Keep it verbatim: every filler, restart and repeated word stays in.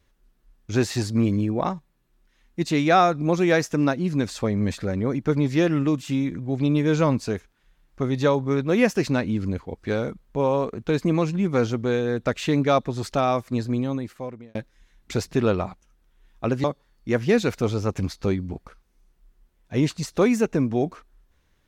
że się zmieniła? Wiecie, ja, może ja jestem naiwny w swoim myśleniu i pewnie wielu ludzi, głównie niewierzących, powiedziałby, no jesteś naiwny, chłopie, bo to jest niemożliwe, żeby ta księga pozostała w niezmienionej formie przez tyle lat. Ale ja wierzę w to, że za tym stoi Bóg. A jeśli stoi za tym Bóg,